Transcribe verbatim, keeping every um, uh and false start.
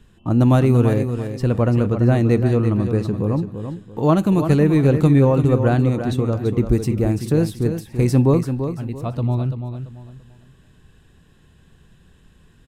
அந்த மாதிரி ஒரு சில படங்களை பற்றி தான் இந்த எபிசோடில் நம்ம பேச போகிறோம். வணக்கம் மக்களே, we welcome you all to a brand new episode of Vetti Pechi Gangsters with Heisenberg and Sathamogan.